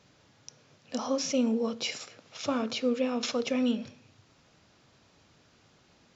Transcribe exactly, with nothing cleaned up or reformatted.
The whole thing was far too real for dreaming.